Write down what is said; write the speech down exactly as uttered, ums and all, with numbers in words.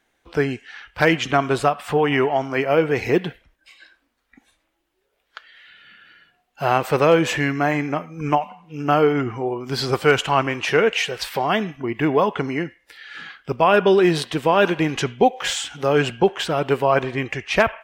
the page numbers up for you on the overhead. Uh, for those who may not, not know, or this is the first time in church, that's fine. We do welcome you. The Bible is divided into books. Those books are divided into chapters.